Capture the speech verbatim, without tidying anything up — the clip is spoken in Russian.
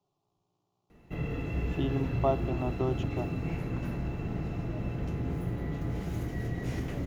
фильм папина дочка